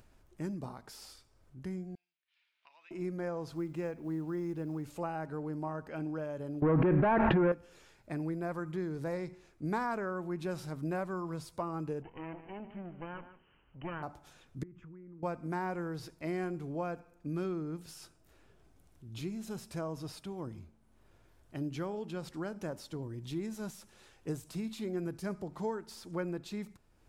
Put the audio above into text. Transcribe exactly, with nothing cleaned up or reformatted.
inbox. Ding. All the emails we get, we read and we flag or we mark unread, and we'll get back to it, and we never do. They matter, we just have never responded. And into that gap between what matters and what moves, Jesus tells a story. And Joel just read that story. Jesus is teaching in the temple courts when the chief